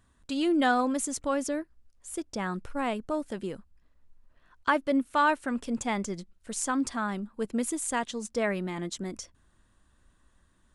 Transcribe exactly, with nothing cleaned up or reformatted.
"Do you know, Missus Poyser? Sit down, pray, both of you. I've been far from contented for some time with Missus Satchel's dairy management.